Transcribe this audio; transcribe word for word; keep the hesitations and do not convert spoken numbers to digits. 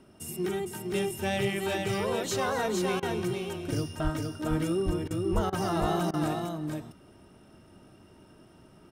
नृत्य सर्वदोषान्मे कृपा कुरु महामते।